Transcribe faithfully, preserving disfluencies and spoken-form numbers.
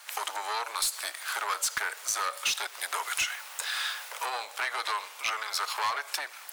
odgovornosti Hrvatske za štetni događaj. Ovom prigodom želim zahvaliti